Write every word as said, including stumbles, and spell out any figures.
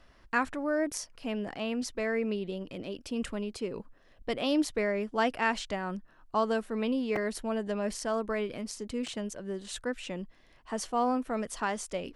Afterwards came the Amesbury meeting in eighteen twenty-two, but Amesbury, like Ashdown, although for many years one of the most celebrated institutions of the description, has fallen from its high estate.